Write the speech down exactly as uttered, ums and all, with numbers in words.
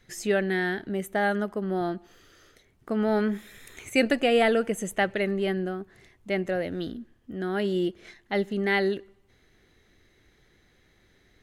funciona, me está dando como, como, siento que hay algo que se está aprendiendo dentro de mí, ¿no? Y al final